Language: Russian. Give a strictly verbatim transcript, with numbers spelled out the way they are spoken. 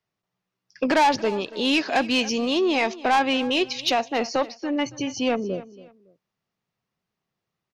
Граждане и их объединения вправе иметь в частной собственности землю.